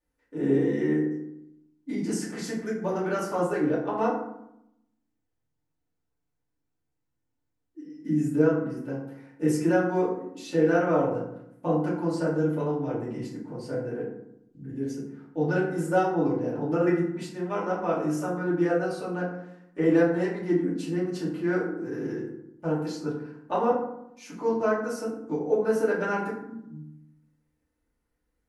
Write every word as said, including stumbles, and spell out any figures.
Ee, iyice sıkışıklık bana biraz fazla geliyor ama izleyen izleyen. Eskiden bu şeyler vardı. Fanta konserleri falan vardı. Gençlik konserleri bilirsin. Onlar hep izleyen olurdu yani. Onlara da gitmişliğim vardı ama insan böyle bir yerden sonra eğlenmeye mi geliyor, çile mi çekiyor e, tartışılır. Ama şu konuda haklısın. O, o mesela ben artık